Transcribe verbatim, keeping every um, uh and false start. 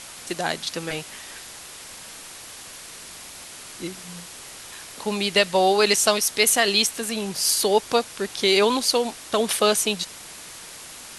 cidade também. E comida é boa, eles são especialistas em sopa, porque eu não sou tão fã assim de